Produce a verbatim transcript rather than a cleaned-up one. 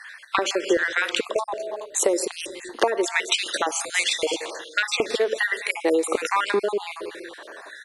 I shall hear him after all, says he. That is my chief consolation. I shall hear of everything that is going on among you.